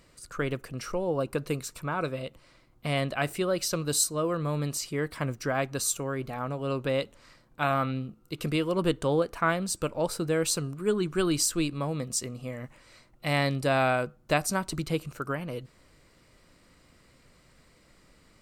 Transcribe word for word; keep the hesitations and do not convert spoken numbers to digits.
creative control, like good things come out of it. And I feel like some of the slower moments here kind of drag the story down a little bit. Um, it can be a little bit dull at times, but also there are some really, really sweet moments in here. And uh, that's not to be taken for granted.